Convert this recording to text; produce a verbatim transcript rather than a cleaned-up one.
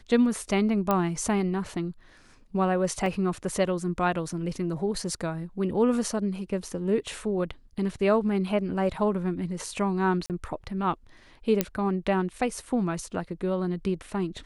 Jim was standing by, saying nothing, while I was taking off the saddles and bridles and letting the horses go, when all of a sudden he gives the lurch forward, and if the old man hadn't laid hold of him in his strong arms and propped him up, he'd have gone down face foremost like a girl in a dead faint.